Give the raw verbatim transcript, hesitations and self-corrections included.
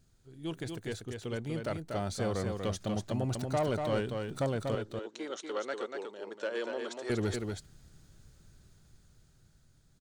julkista keskustelua niin, niin tarkkaan seurannut tuosta, mutta mun mielestä Kalle toi, toi, Kalle toi, toi kiinnostavia näkökulmia, mitä ei ole mun mielestä hirveästi